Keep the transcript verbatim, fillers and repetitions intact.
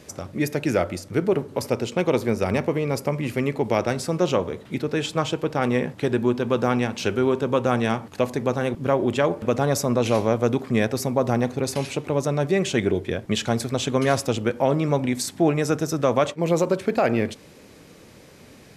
Jest taki zapis. Wybór ostatecznego rozwiązania powinien nastąpić w wyniku badań sondażowych. I tutaj już nasze pytanie, kiedy były te badania, czy były te badania, kto w tych badaniach brał udział? Badania sondażowe, według mnie, to są badania, które są przeprowadzane na większej grupie mieszkańców naszego miasta, żeby oni mogli wspólnie zadecydować. Można zadać pytanie.